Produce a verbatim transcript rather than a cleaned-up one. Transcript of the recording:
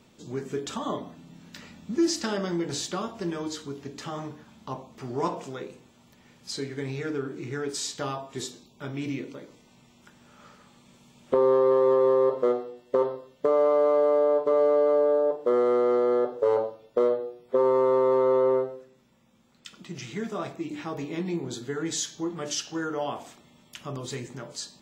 with the tongue. This time I'm going to stop the notes with the tongue abruptly. So you're going to hear, the, hear it stop just immediately. Did you hear the, like the, how the ending was very squ- much squared off on those eighth notes?